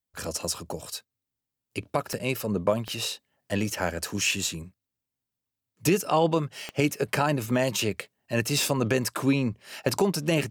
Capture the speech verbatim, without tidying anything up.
Grat had gekocht. Ik pakte een van de bandjes en liet haar het hoesje zien. Dit album heet A Kind of Magic en het is van de band Queen. Het komt uit negentien